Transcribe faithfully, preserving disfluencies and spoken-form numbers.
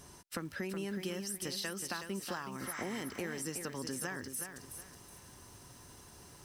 From premium, From premium gifts, gifts to show-stopping flowers and irresistible desserts. desserts.